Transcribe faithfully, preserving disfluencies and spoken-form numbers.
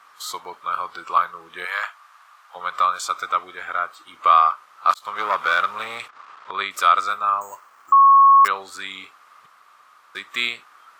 sobotného deadlineu udeje. Momentálne sa teda bude hrať iba Aston Villa Burnley, Leeds Arsenal, Chelsea City